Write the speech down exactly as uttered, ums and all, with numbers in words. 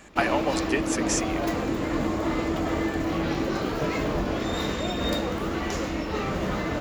I almost did succeed.